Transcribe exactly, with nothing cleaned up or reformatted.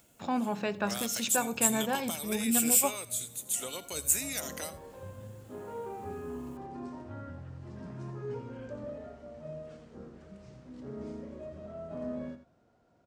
Prendre, en fait, parce que Ah, fait si que je pars au tu tu y as Canada, pas il faut parlé, venir c'est me ça? voir. Tu tu tu leur as pas dit encore?